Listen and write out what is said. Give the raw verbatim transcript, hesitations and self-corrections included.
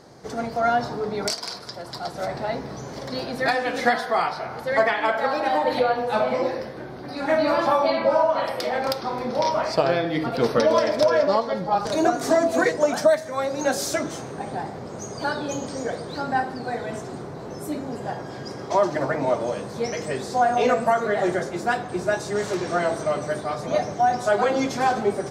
twenty-four hours, you will be arrested as a trespasser, okay? Is there as a trespasser. Is there okay, a political you You have not told me why. You have not told me why. So, and you can feel free to leave. Why am I inappropriately dressed? I am in a suit. Okay. Can't be anything right. Come back and go arrested. Simple as that. I'm going to ring my lawyers yep. because inappropriately dressed. Is that is that seriously the grounds that I'm trespassing? Yep. So when you charge me for